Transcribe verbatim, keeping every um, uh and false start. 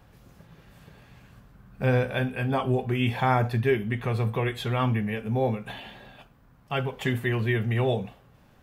uh, and, and that won't be hard to do because I've got it surrounding me at the moment. I've got two fields here of my own,